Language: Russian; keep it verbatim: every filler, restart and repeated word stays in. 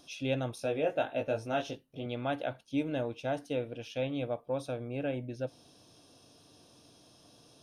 членам Совета это значит принимать активное участие в решении вопросов мира и безопасности.